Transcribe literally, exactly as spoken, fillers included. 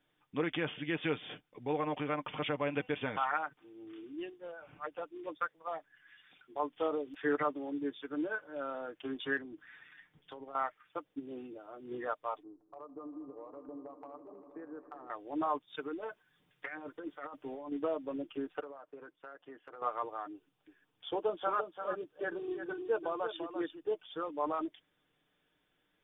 Нұреке, сізге сөз. Болған оқиғаны қысқаша баяндап берсеңіз. Енді айтатын болсақ, былтыр февральдың он беші күні келіншегім жолға қысып, мен неге апардым. Арадан дейді, араданға апардым, Сердетаңға. он алтысы күні таңертең сағат онда бұны кесіріп, операция кесіріп қалған. Содан сағат сағаттердің егілінде бала шекмеші деп, сол баланы